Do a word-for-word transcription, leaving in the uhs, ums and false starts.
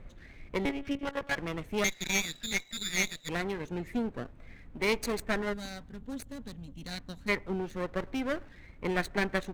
El edificio no permanecía cerrado a su lectura desde el año dos mil cinco. De hecho, esta nueva propuesta permitirá acoger un uso deportivo en las plantas